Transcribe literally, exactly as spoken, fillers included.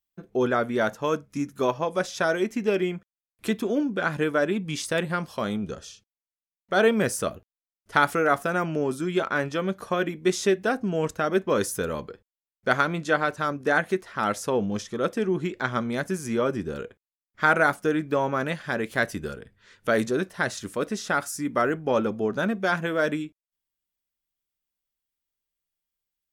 اولویت‌ها، دیدگاه‌ها و شرایطی داریم که تو اون بهره‌وری بیشتری هم خواهیم داشت. برای مثال، تفریح رفتن هم موضوع یا انجام کاری به شدت مرتبط با اضطرابه. به همین جهت هم درک ترس‌ها و مشکلات روحی اهمیت زیادی داره. هر رفتاری دامنه حرکتی داره و ایجاد تشریفات شخصی برای بالا بردن بهره‌وری